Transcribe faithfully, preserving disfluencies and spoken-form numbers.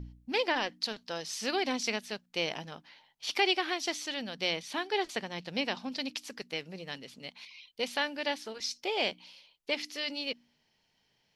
目がちょっとすごい乱視が強くて、あの、光が反射するので、サングラスがないと目が本当にきつくて無理なんですね。で、サングラスをして、で、普通に